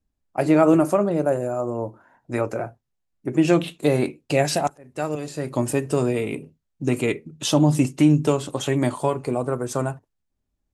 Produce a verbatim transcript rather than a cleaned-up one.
Ha llegado de una forma y él ha llegado de otra. Yo pienso que, que has aceptado ese concepto de, de que somos distintos o soy mejor que la otra persona.